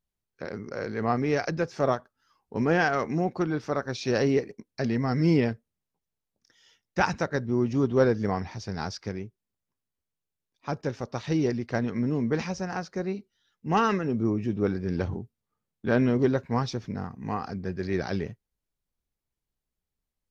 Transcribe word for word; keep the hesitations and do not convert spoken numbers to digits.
الإمامية عدة فرق، وما مو كل الفرق الشيعية الإمامية تعتقد بوجود ولد الإمام الحسن العسكري. حتى الفطحية اللي كانوا يؤمنون بالحسن العسكري ما آمنوا بوجود ولد له، لأنه يقول لك ما شفنا، ما عندنا دليل عليه.